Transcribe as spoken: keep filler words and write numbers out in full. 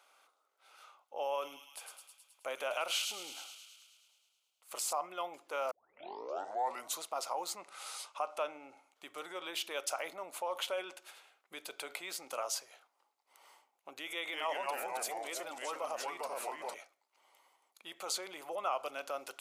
Und bei der ersten Versammlung der Wahl in Susmarshausen hat dann die Bürgerliste eine Zeichnung vorgestellt mit der türkisen Trasse. Und die geht genau hundertfünfzig Meter in den Wolbacher Friedhof. Ich persönlich wohne aber nicht an der